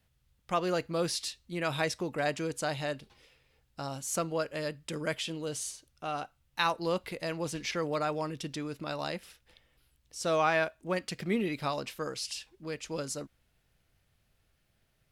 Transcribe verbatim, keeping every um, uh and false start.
probably like most, you know, high school graduates, I had uh, somewhat a directionless uh, outlook and wasn't sure what I wanted to do with my life. So I went to community college first, which was a